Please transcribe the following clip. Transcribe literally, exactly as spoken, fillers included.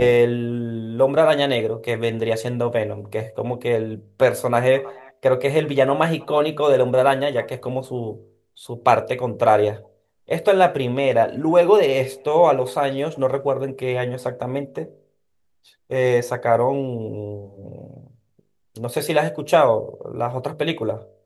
el Hombre Araña Negro, que vendría siendo Venom, que es como que el personaje, creo que es el villano más icónico del Hombre Araña, ya que es como su, su parte contraria. Esto es la primera. Luego de esto, a los años, no recuerdo en qué año exactamente, eh, sacaron, no sé si las has escuchado, las otras películas.